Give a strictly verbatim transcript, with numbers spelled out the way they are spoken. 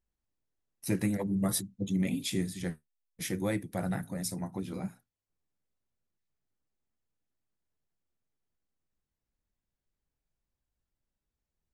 Você tem alguma cidade em mente? Você já chegou aí pro Paraná? Conhece alguma coisa de lá?